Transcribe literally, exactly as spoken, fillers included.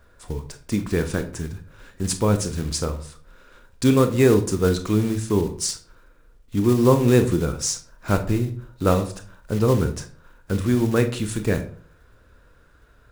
thought, deeply affected, in spite of himself. Do not yield to those gloomy thoughts. You will long live with us, happy, loved, and honoured, and we will make you forget.